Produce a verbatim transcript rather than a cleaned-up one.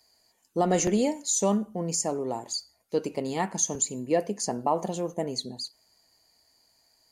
La majoria són unicel·lulars, tot i que n'hi ha que són simbiòtics amb altres organismes.